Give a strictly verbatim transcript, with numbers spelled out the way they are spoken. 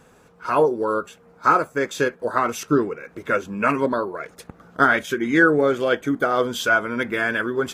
how it works, how to fix it, or how to screw with it, because none of them are right. All right, so the year was like two thousand seven, and again, everyone's